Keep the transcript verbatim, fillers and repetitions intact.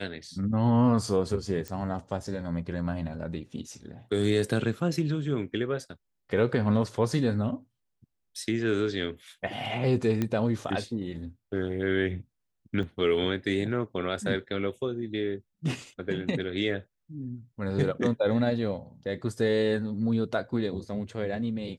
No, socio, si esas son las fáciles, no me quiero imaginar las difíciles. Pero ya está re fácil, socio. ¿Qué le pasa? Creo que son los fósiles, ¿no? Sí, socio. Eh, este sí está muy Pues, fácil. eh, no, por un momento dije, no, ¿cómo no vas a saber qué son los fósiles? La paleontología. Bueno, se voy a preguntar una yo, ya que usted es muy otaku y le gusta mucho ver anime